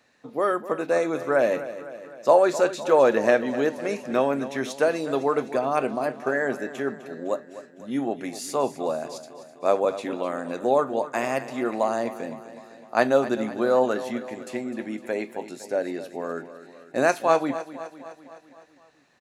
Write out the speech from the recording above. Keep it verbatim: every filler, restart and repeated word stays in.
Word for Today with Ray. It's always such a joy to have you with me, knowing that you're studying the Word of God, and my prayer is that you're ble- you will be so blessed by what you learn. The Lord will add to your life, and I know that He will as you continue to be faithful to study His Word. And that's why we